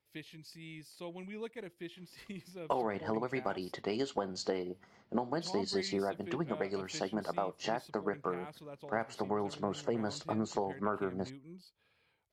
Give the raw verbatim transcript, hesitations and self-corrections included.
efficiencies. So when we look at efficiencies of Alright, hello everybody, cast, today is Wednesday, and on Wednesdays this year I've been doing a regular segment about Jack the Ripper, cast, so perhaps the world's most famous unsolved murder mystery.